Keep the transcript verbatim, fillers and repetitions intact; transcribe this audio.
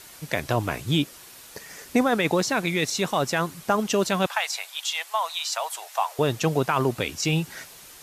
感到满意。另外，美国下个月七号将当周将会派遣一支贸易小组访问中国大陆北京，